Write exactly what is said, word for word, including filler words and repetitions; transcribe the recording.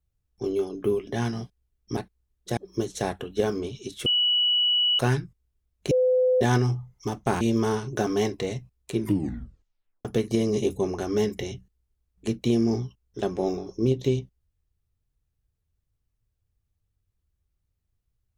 onyo dul dano me cato jami i kan ki dano mapat ma gamente ki dul ma pe jami i kom gamente gitimo labongo miti